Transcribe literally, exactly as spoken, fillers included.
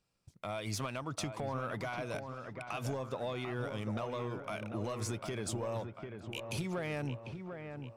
Uh, he's my number two uh, corner, number a guy that corner, a guy I've that loved all year. I mean, Mello uh, loves the kid as well. He ran. He ran.